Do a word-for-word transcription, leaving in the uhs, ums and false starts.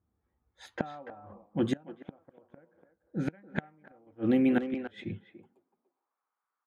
Stała, odziana w szlafroczek, z rękami założonymi na piersi.